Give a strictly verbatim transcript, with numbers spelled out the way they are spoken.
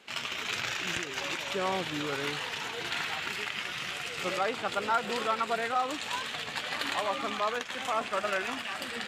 क्या व्यू है रही। तो गाइस खतरनाक दूर जाना पड़ेगा अब अब असंभव है इसके पास खड़ा रहना।